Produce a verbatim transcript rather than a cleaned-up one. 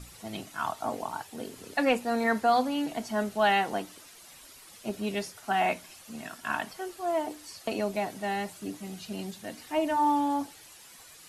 thinning out a lot lately. Okay, so when you're building a template, like if you just click, you know, add template, you'll get this. You can change the title.